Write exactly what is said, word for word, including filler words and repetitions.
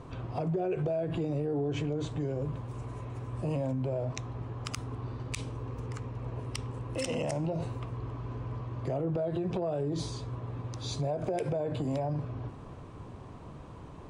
I've got it back in here where she looks good. And, uh, and got her back in place. Snap that back in.